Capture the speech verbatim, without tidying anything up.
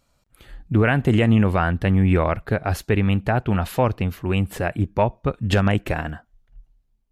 Durante gli anni novanta New York ha sperimentato una forte influenza hip hop giamaicana.